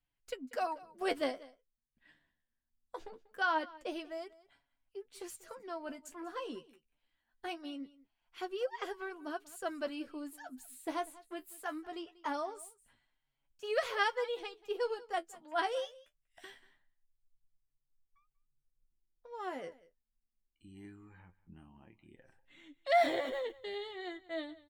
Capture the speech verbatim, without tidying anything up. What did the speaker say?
to go with it. Oh, God, David, you just don't know what it's like. I mean, have you ever loved somebody who's obsessed with somebody else? Do you have any idea what that's like? What? You have no idea.